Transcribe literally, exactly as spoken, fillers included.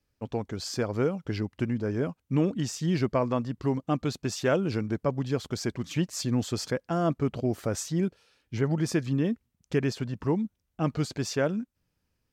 en tant que serveur, que j'ai obtenu d'ailleurs. Non, ici, je parle d'un diplôme un peu spécial. Je ne vais pas vous dire ce que c'est tout de suite, sinon ce serait un peu trop facile. Je vais vous laisser deviner quel est ce diplôme un peu spécial.